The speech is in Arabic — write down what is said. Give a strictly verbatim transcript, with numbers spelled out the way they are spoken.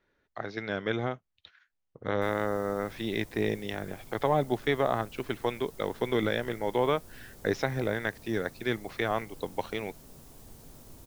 عايزين نعملها. آه في ايه تاني يعني؟ احنا طبعا البوفيه بقى هنشوف الفندق، لو الفندق اللي هيعمل الموضوع ده هيسهل علينا كتير، اكيد البوفيه عنده طباخين